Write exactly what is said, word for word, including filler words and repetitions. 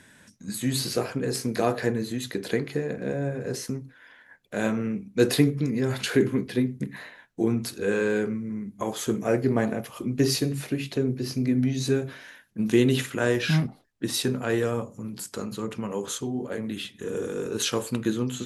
süße Sachen essen, gar keine Süßgetränke äh, essen, ähm, äh, trinken, ja, Entschuldigung, trinken und ähm, auch so im Allgemeinen einfach ein bisschen Früchte, ein bisschen Gemüse, ein wenig Fleisch, ein Ja. bisschen Eier und dann sollte man auch so eigentlich äh, es schaffen, gesund zu